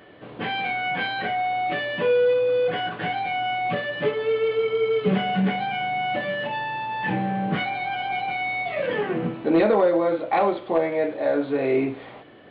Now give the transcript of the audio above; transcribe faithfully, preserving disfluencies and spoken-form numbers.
And the other way was I was playing it as a